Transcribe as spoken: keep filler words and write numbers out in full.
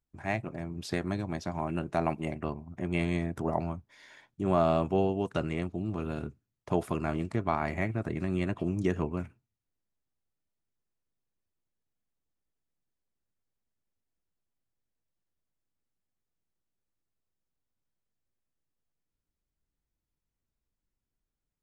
hát rồi em xem mấy cái mạng xã hội nên người ta lồng nhạc rồi em nghe thụ động thôi, nhưng mà vô vô tình thì em cũng gọi là thuộc phần nào những cái bài hát đó tại vì nó nghe nó cũng dễ thuộc á.